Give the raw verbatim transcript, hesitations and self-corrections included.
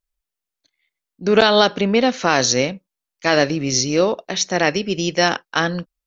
Durant la primera fase, cada divisió estarà dividida en